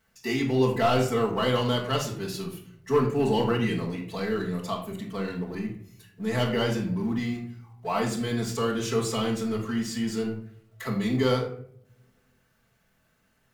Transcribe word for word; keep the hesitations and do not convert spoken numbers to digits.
stable of guys that are right on that precipice of Jordan Poole's already an elite player, you know, top fifty player in the league. And they have guys in Moody. Wiseman has started to show signs in the preseason. Kuminga.